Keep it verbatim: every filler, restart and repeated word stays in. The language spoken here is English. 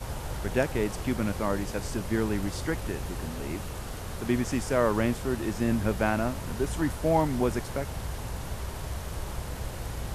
For decades, Cuban authorities have severely restricted who can leave. The B B C's Sarah Rainsford is in Havana. This reform was expected.